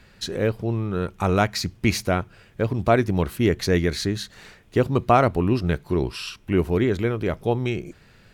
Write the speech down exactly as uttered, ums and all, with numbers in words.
έχουν αλλάξει πίστα, έχουν πάρει τη μορφή εξέγερσης και έχουμε πάρα πολλούς νεκρούς. Πληροφορίες λένε ότι ακόμη